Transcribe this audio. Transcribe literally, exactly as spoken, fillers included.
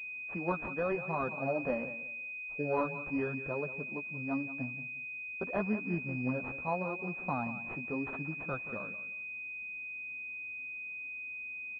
He worked very hard all day, poor, dear, delicate-looking young thing, but every evening when it's tolerably fine she goes to the churchyard.